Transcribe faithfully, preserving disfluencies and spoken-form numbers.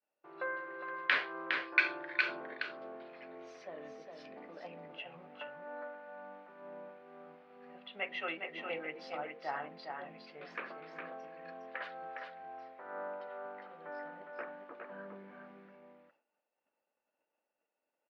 So, little angel, you have to make sure you make sure you're inside down, down,